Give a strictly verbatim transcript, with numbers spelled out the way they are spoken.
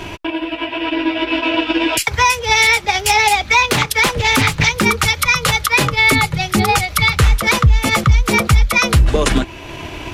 Boss man.